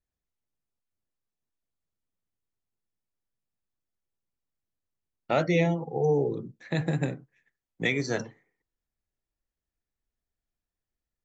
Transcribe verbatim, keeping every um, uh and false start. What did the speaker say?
Hadi ya, o ne güzel.